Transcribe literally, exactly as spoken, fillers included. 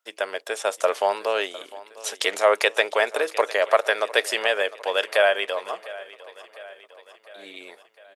y te metes hasta el fondo y quién sabe qué te encuentres, porque aparte no te exime de poder quedar herido, ¿no? Y